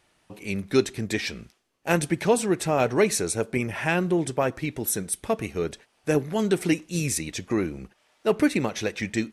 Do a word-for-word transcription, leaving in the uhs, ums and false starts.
in good condition. And because retired racers have been handled by people since puppyhood, they're wonderfully easy to groom. They'll pretty much let you do